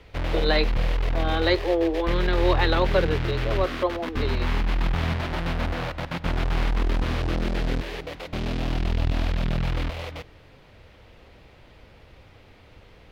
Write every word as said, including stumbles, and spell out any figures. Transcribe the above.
तो like like उन्होंने वो अलाउ कर देते हैं क्या वर्क फ्रॉम होम के लिए?